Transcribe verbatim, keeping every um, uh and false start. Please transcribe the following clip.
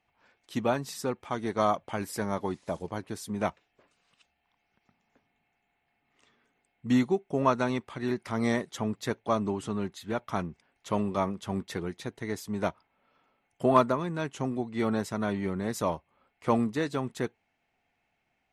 기반시설 파괴가 발생하고 있다고 밝혔습니다. 미국 공화당이 팔 일 당의 정책과 노선을 집약한 정강 정책을 채택했습니다. 공화당은 이날 전국위원회 산하위원회에서 경제정책